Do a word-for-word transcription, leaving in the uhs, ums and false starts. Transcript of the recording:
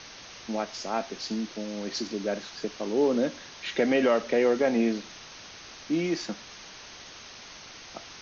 com WhatsApp, assim, com esses lugares que você falou, né? Acho que é melhor, porque aí organiza. Isso.